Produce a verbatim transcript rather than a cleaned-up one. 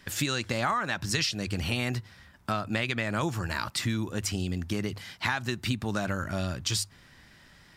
feel like they are in that position. They can hand uh, Mega Man over now to a team and get it, have the people that are uh, just